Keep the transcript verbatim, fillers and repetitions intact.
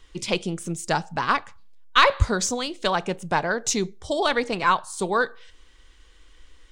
taking some stuff back. I personally feel like it's better to pull everything out, sort,